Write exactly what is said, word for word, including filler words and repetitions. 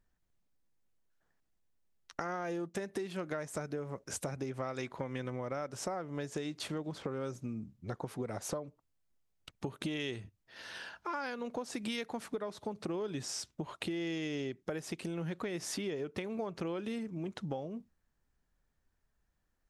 Ah, eu tentei jogar Stardew, Stardew Valley com a minha namorada, sabe? Mas aí tive alguns problemas n- na configuração, porque ah, eu não conseguia configurar os controles, porque parecia que ele não reconhecia. Eu tenho um controle muito bom.